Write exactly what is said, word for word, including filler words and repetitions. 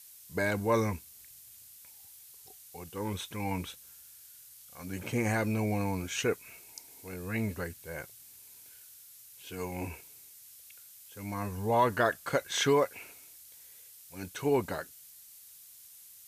bad weather or thunderstorms, um, they can't have no one on the ship when it rains like that. So, so my vlog got cut short when the tour got